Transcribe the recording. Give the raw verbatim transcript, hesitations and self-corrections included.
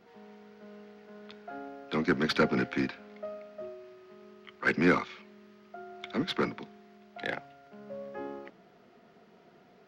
Don't get mixed up in it, Pete. Write me off. I'm expendable. Yeah.